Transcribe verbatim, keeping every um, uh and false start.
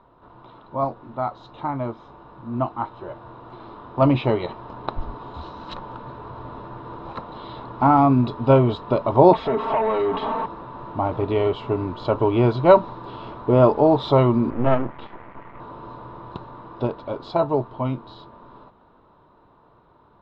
Well, that's kind of not accurate. Let me show you. And those that have also followed my videos from several years ago will also note that at several points